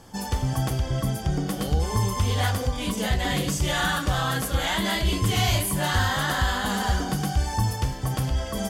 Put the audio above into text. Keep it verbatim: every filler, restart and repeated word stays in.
Kila kukicha naisha mawazo yananitesa.